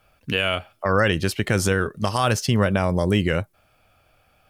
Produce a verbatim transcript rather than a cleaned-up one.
Yeah. Already, just because they're the hottest team right now in La Liga.